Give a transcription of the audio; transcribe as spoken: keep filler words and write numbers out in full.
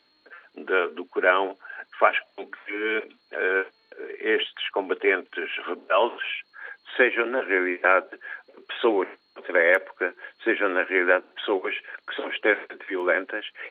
de, do Corão faz com que uh, estes combatentes rebeldes sejam, na realidade, pessoas de outra época, sejam, na realidade, pessoas que são extremamente violentas